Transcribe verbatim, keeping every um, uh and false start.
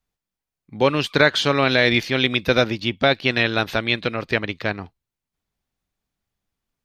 Bonus track solo en la edición limitada Digipack y en el lanzamiento norteamericano.